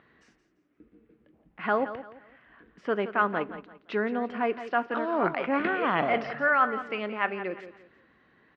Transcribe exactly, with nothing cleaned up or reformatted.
help. So they found like journal type stuff in her oh, car. God. And her on the stand having to explain